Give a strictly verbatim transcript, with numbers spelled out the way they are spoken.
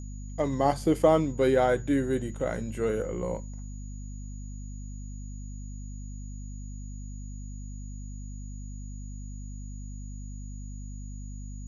a massive fan, but yeah, I do really quite enjoy it a lot.